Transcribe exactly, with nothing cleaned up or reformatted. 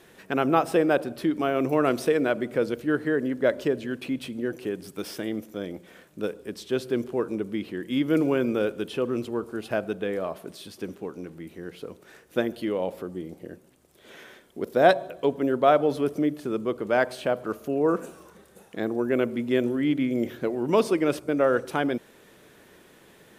And I'm not saying that to toot my own horn. I'm saying that because if you're here and you've got kids, you're teaching your kids the same thing. That it's just important to be here. Even when the, the children's workers have the day off, it's just important to be here. So thank you all for being here. With that, open your Bibles with me to the book of Acts chapter four. And we're going to begin reading. We're mostly going to spend our time in